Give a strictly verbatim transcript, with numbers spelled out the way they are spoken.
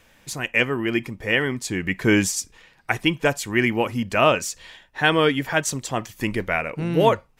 I ever really compare him to, because I think that's really what he does. Hamo, you've had some time to think about it. Mm. What